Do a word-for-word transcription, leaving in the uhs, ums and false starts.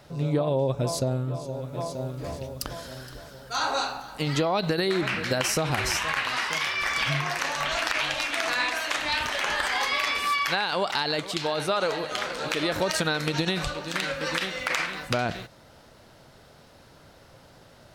یا حسن. اینجا داره دستا هست. نه او الکی بازاره، او که خودتون هم میدونید. بله